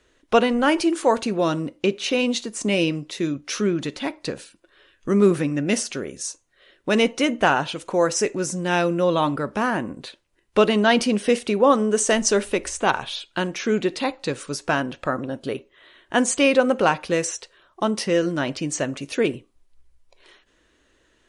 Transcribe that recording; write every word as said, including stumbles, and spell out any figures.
But in nineteen forty-one, it changed its name to True Detective, removing the mysteries. When it did that, of course, it was now no longer banned. But in nineteen fifty-one, the censor fixed that, and True Detective was banned permanently, and stayed on the blacklist until nineteen seventy-three.